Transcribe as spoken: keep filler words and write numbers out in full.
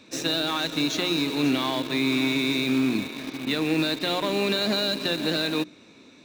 الساعة شيء عظيم يوم ترونها تذهل